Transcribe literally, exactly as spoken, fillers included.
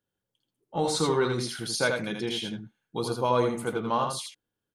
Also released for second edition was a volume for the Monster